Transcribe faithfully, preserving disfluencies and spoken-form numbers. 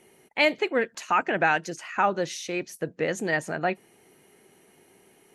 And I think we're talking about just how this shapes the business. And I'd like